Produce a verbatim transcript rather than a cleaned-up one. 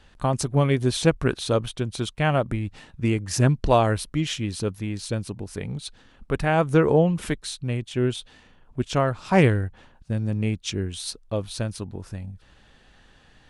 Consequently, the separate substances cannot be the exemplar species of these sensible things, but have their own fixed natures, which are higher than the natures of sensible things.